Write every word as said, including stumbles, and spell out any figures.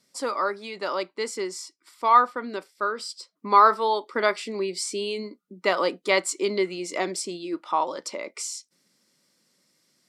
to argue that, like, this is far from the first Marvel production we've seen that, like, gets into these M C U politics.